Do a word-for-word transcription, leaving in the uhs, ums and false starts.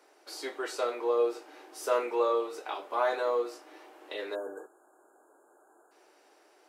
super sun glows, sun glows, albinos, and then